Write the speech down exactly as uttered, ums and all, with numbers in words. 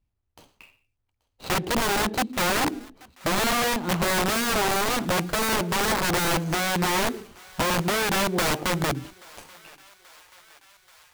Shekina Nikita n'omwe aha baana mukaaga abazaire oburwaire bwa covid.